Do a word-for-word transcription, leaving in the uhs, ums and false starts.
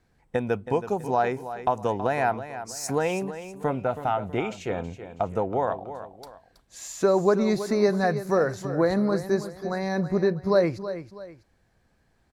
in the book of life of the Lamb slain from the foundation of the world. So what do you see in that verse? When was this plan put in place?